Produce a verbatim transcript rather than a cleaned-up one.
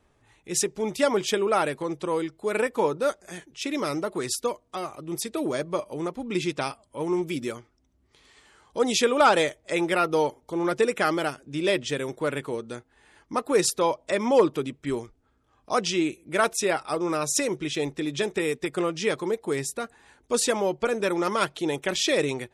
e se puntiamo il cellulare contro il Q R code eh, ci rimanda questo ad un sito web o una pubblicità o un video. Ogni cellulare è in grado con una telecamera di leggere un Q R code, ma questo è molto di più. Oggi, grazie ad una semplice e intelligente tecnologia come questa, possiamo prendere una macchina in car sharing